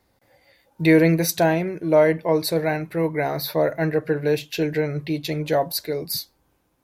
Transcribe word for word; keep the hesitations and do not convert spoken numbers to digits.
During this time, Lloyd also ran programs for underprivileged children teaching job skills.